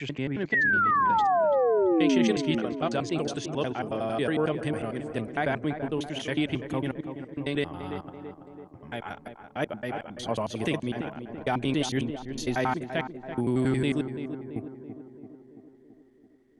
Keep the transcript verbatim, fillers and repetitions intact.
I I I saw something me. I'm being serious. I